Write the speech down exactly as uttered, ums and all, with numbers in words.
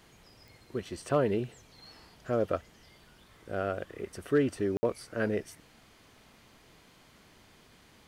which is tiny. However, uh, it's a free two watts, and it's